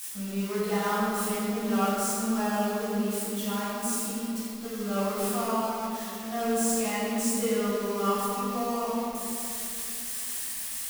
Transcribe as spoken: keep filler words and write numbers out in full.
When we were down defending Larkson well beneath the giant's feet, the lower far, and I was scanning still the lofty wall.